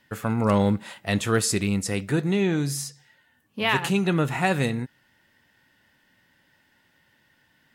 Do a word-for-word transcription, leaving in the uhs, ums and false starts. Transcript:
from Rome enter a city and say, good news, yeah. the kingdom of heaven